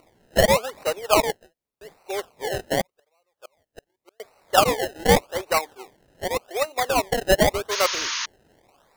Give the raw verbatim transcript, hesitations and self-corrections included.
ખરીદારો થઈ જાઉં છું. કોઈ મને અંદર જવા દેતું નથી.